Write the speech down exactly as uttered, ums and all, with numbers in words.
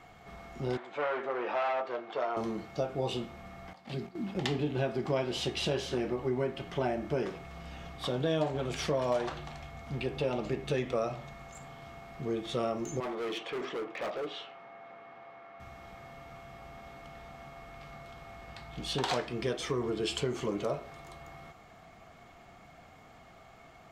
Very, very hard, and um, that wasn't, we didn't have the greatest success there, but we went to plan B. So now I'm going to try and get down a bit deeper with um, one of these two flute cutters and see if I can get through with this two fluter.